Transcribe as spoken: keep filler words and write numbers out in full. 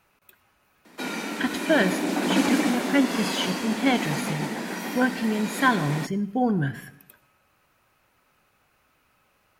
At first, she took an apprenticeship in hairdressing, working in salons in Bournemouth.